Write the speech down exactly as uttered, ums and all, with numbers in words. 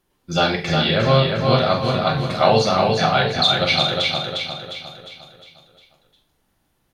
Seine Karriere wurde aber von einem grausamen Ereignis überschattet.